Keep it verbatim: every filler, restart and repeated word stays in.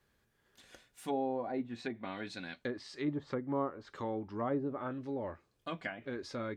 For Age of Sigmar, isn't it? It's Age of Sigmar. It's called Rise of Anvalor. Okay. It's a